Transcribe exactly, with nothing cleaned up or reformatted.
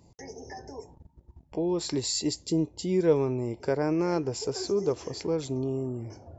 после стентированные коронадо сосудов осложнения